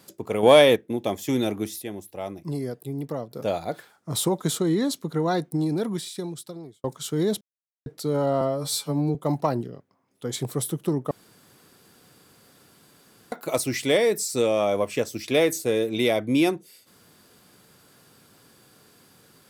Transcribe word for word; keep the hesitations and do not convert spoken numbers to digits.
покрывает, ну, там, всю энергосистему страны. Нет, не- неправда. Так. А СОК СОЕС покрывает не энергосистему страны. СОК СОЕС покрывает э, саму компанию, то есть инфраструктуру компании. Как осуществляется, вообще осуществляется ли обмен